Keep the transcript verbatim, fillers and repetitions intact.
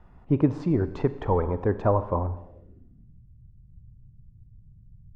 He could see her tiptoeing at their telephone.